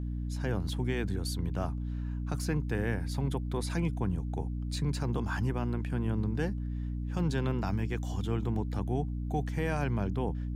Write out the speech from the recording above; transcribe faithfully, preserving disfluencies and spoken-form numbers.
사연 소개해드렸습니다. 학생 때 성적도 상위권이었고 칭찬도 많이 받는 편이었는데 현재는 남에게 거절도 못하고 꼭 해야 할 말도